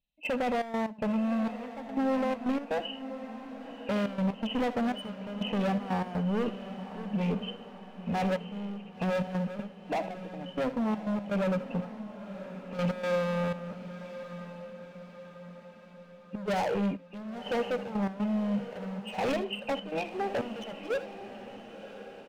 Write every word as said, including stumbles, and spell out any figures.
Yo para ponerme una dieta con alimentos, eh, no sé si lo conoces, se llama Goodreads, algo así, a ver, bastante conocido como mucho la lectura, pero ya, y, y no se hace como un, un challenge a sí mismo, un desafío,